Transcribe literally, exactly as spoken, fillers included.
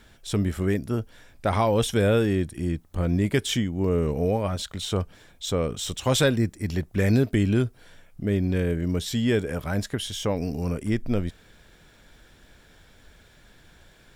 som vi forventede. Der har også været et, et par negative øh, overraskelser, så, så trods alt et, et lidt blandet billede. Men øh, vi må sige, at, at regnskabssæsonen under et, når vi